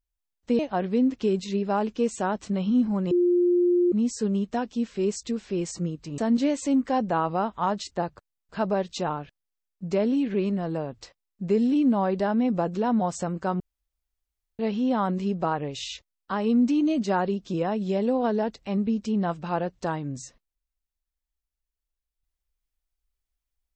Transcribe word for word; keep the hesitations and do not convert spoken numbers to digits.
ते अरविंद केजरीवाल के साथ नहीं होने सुनीता की face to face meeting. Sanjay Singh का दावा आज तक। खबर चार। Delhi rain alert. दिल्ली नोएडा में बदला मौसम का, रही आंधी बारिश। आईएमडी ने जारी किया yellow alert. NBT Navbharat times.